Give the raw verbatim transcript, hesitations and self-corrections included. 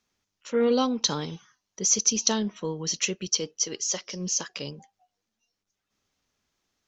For a long time, the city's downfall was attributed to its second sacking.